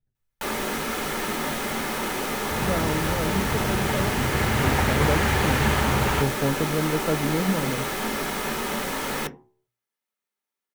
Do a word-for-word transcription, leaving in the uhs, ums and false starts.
Não, não, não tô fazendo não. Tá ligado? Por conta do aniversário do meu irmão, né?